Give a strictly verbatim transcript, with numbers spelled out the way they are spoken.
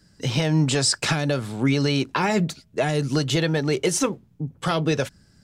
him just kind of really, I, I legitimately, it's the, probably the